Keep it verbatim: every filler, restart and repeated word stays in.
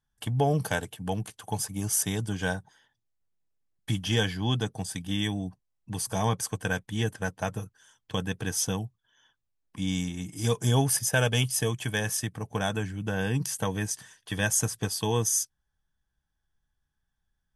Que bom, cara, que bom que tu conseguiu cedo já pedir ajuda, conseguiu buscar uma psicoterapia, tratar da tua depressão. E eu, eu, sinceramente, se eu tivesse procurado ajuda antes, talvez tivesse essas pessoas